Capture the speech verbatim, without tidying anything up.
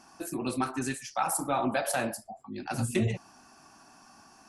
oder es macht dir sehr viel Spaß sogar, und Webseiten zu programmieren. Also finde